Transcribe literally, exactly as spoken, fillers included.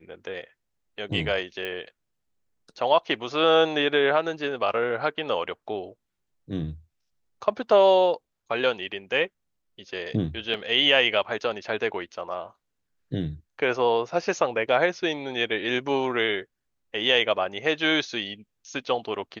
있는데 응, 여기가 이제 정확히 무슨 일을 하는지는 말을 하기는 어렵고 응, 컴퓨터 관련 일인데 이제 응, 요즘 에이아이가 발전이 잘 되고 있잖아. 응, 그래서 사실상 내가 할 수 있는 일을 일부를 에이아이가 많이 해줄 수 있을 정도로 기-